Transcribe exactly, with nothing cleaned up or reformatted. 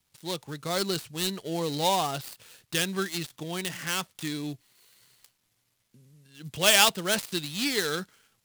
look, regardless, win or loss, Denver is going to have to play out the rest of the year.